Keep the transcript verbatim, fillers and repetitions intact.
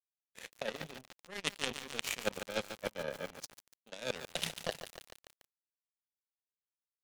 Hey, you really can't do this shit in the bed in the, in the ladder.